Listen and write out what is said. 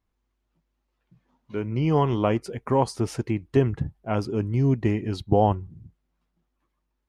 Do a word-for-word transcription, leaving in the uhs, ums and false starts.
The neon lights across the city dimmed as a new day is born.